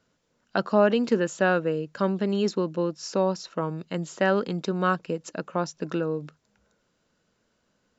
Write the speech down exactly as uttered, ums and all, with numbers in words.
according to the survey companies will both source from and sell into markets across the globe